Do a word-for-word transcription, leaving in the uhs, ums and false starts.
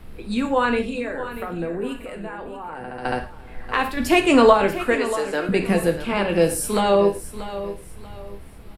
You want to hear from the week that was. After taking a lot of criticism because of Canada's slow, slow,